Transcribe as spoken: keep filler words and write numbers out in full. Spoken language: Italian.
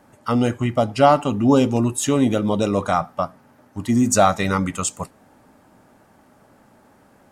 Hanno equipaggiato due evoluzioni del modello K, utilizzate in ambito sportivo.